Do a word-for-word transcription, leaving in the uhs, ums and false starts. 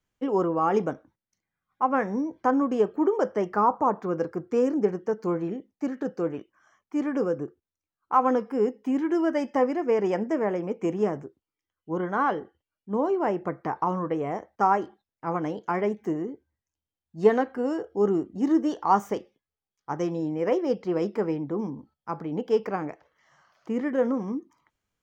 ஒரு வாலிபன். அவன் தன்னுடைய குடும்பத்தை காப்பாற்றுவதற்கு தேர்ந்தெடுத்த தொழில் திருட்டு தொழில், திருடுவது. அவனுக்கு திருடுவதை தவிர வேறு எந்த வேலையுமே தெரியாது. ஒரு நாள் நோய்வாய்ப்பட்ட அவனுடைய தாய் அவனை அழைத்து, எனக்கு ஒரு இறுதி ஆசை, அதை நீ நிறைவேற்றி வைக்க வேண்டும் அப்படின்னு கேட்குறாங்க. திருடனும்